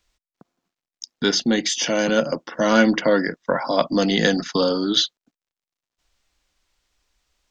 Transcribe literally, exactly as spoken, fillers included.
This makes China a prime target for hot money inflows.